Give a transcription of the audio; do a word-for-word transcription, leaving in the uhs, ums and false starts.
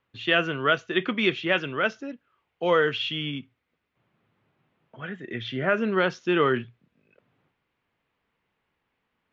she hasn't rested. It could be if she hasn't rested, or if she. What is it? If she hasn't rested, or